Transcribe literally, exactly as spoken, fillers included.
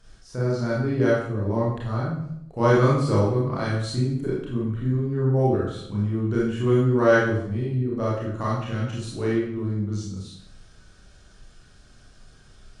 says Andy after a long time. Quite unseldom I have seen fit to impugn your motives when you have been chewing the rag with me about your conscientious way of doing business.